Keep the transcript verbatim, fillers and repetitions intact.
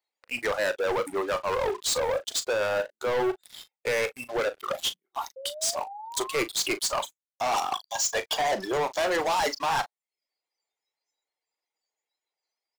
in your head uh, when you're on the road. So uh, just uh, go uh, in whatever direction you like. So it's okay to skip stuff. Ah, Mister Ken, you're a very wise man.